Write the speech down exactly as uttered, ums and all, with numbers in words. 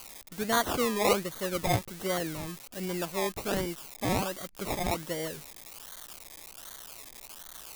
Do not seem long before they're back again, man. And then the whole place, right at the side there.